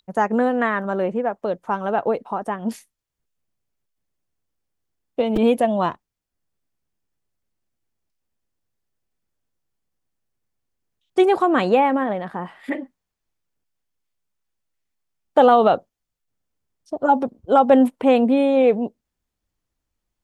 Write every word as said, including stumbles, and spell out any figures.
จากเนิ่นนานมาเลยที่แบบเปิดฟังแล้วแบบโอ๊ยเพราะจังเป็นอยู่ที่จังหวะจริงๆความหมายแย่มากเลยนะคะแต่เราแบบเราเราเป็นเพลงที่